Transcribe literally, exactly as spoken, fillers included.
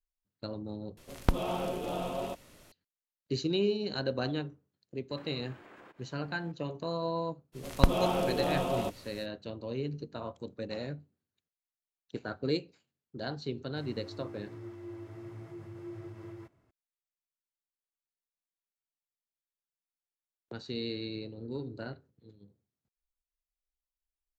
Kalau mau di sini ada banyak report-nya ya. Misalkan contoh output P D F nih, saya contohin kita output P D F. Kita klik dan simpannya di desktop ya. Masih nunggu bentar. Hmm.